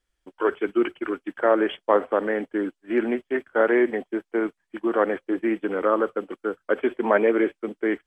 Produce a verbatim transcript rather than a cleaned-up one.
proceduri chirurgicale și pansamente zilnice care necesită, sigur, anestezie generală, pentru că aceste manevre sunt